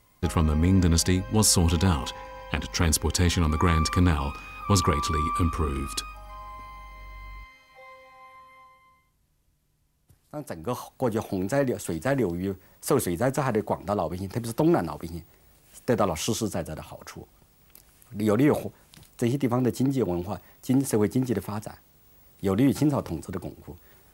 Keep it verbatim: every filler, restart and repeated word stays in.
from the Ming Dynasty was sorted out, and transportation on the Grand Canal was greatly improved. 让整个过去洪灾流、水灾流域受水灾灾害的广大老百姓，特别是东南老百姓，得到了实实在在的好处，有利于这些地方的经济文化、经社会经济的发展，有利于清朝统治的巩固。